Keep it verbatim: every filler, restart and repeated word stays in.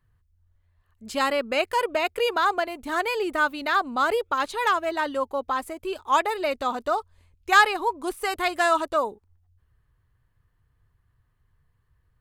જ્યારે બેકર બેકરીમાં મને ધ્યાને લીધા વિના મારી પાછળ આવેલા લોકો પાસેથી ઓર્ડર લેતો હતો ત્યારે હું ગુસ્સે થઈ ગયો હતો.